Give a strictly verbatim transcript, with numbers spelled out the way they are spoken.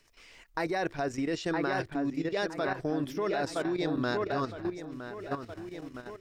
اگر پذیرش محدودیت و کنترل از سوی مردان